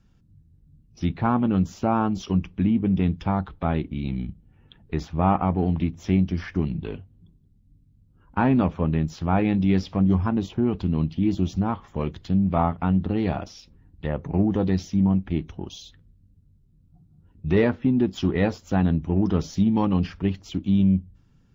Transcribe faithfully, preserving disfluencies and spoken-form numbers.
Sie kamen und sahen's und blieben den Tag bei ihm. Es war aber um die zehnte Stunde. Einer von den Zweien, die es von Johannes hörten und Jesus nachfolgten, war Andreas, der Bruder des Simon Petrus. Der findet zuerst seinen Bruder Simon und spricht zu ihm: